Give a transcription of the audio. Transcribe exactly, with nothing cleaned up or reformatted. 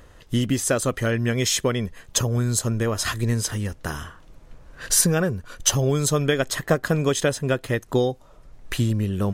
입이 싸서 별명이 십 원인 정훈 선배와 사귀는 사이였다. 승아는 정훈 선배가 착각한 것이라 생각했고 비밀로